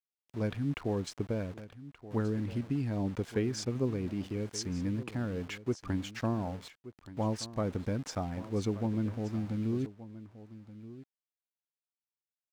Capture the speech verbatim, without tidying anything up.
led him towards the bed, wherein he beheld the face of the lady he had seen in the carriage with Prince Charles, whilst by the bedside was a woman holding the newly